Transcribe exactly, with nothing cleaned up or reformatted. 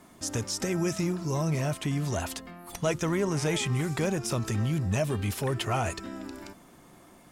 that stay with you long after you've left. Like the realization you're good at something you never before tried.